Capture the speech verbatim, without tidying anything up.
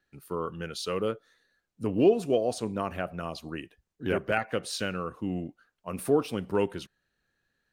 for Minnesota. The Wolves will also not have Naz Reid, their yep. backup center, who unfortunately broke his